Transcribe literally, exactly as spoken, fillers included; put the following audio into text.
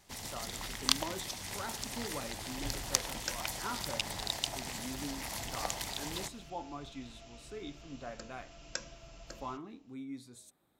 So the most practical way to use a preference for our purposes is using style, and this is what most users will see from day to day. Finally, we use this